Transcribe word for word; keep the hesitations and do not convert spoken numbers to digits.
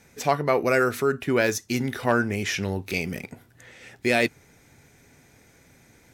talk about what I referred to as incarnational gaming. The idea